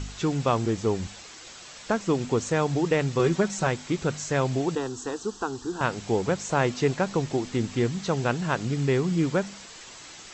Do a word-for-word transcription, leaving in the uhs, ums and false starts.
chung vào người dùng. Tác dụng của ét e o mũ đen với website. Kỹ thuật ét e o mũ đen sẽ giúp tăng thứ hạng của website trên các công cụ tìm kiếm trong ngắn hạn, nhưng nếu như web